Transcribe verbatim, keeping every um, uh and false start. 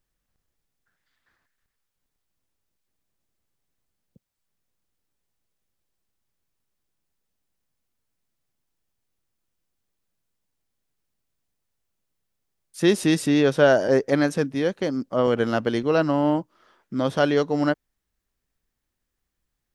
Sí, sí, sí, o sea, eh, en el sentido es que, a ver, en la película no, no salió como una